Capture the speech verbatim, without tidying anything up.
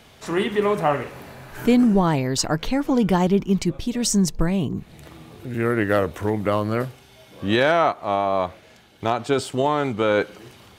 Three below target. Thin wires are carefully guided into Peterson's brain. Have you already got a probe down there? Yeah, uh, not just one, but